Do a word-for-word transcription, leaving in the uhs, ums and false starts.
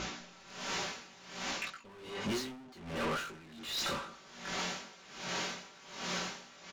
Извините меня, Ваше Величество.